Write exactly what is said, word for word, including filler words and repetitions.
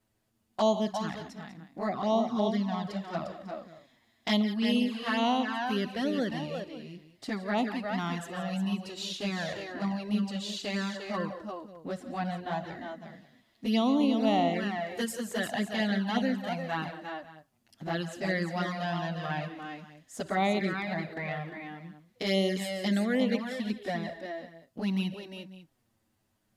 all the time. We're all holding on to hope. And we have the ability to recognize when we need to share it, when we need to share hope with one another. The only way, this is, a, again, another thing that, that is very well known in my sobriety program, is in order to keep it, we need